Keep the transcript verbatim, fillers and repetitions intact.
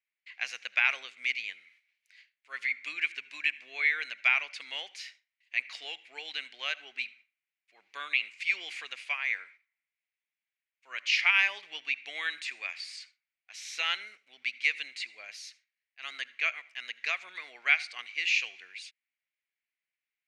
as at the battle of Midian. For every boot of the booted warrior in the battle tumult, and cloak rolled in blood will be for burning, fuel for the fire. For a child will be born to us, a son will be given to us, and on the go- and the government will rest on his shoulders.